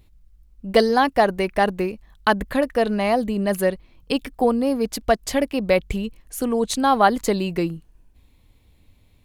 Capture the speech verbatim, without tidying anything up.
ਗੱਲਾਂ ਕਰਦੇ-ਕਰਦੇ ਅਧਖੜ ਕਰਨੈਲ ਦੀ ਨਜ਼ਰ ਇਕ ਕੋਨੇ ਵਿਚ ਪਛੜ ਕੇ ਬੈਠੀ ਸੁਲੋਚਨਾ ਵੱਲ ਚੱਲੀ ਗਈ.